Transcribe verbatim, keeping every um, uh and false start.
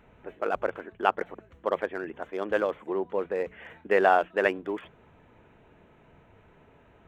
pues, la, la profesionalización de los grupos de, de, las, de la industria